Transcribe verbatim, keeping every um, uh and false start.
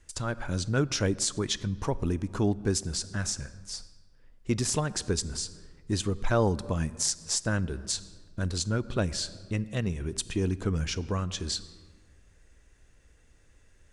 This type has no traits which can properly be called business assets. He dislikes business, is repelled by its standards, and has no place in any of its purely commercial branches.